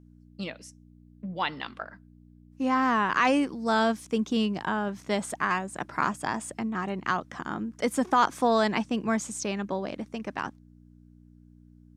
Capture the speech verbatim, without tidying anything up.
you know, one number. Yeah, I love thinking of this as a process and not an outcome. It's a thoughtful and I think more sustainable way to think about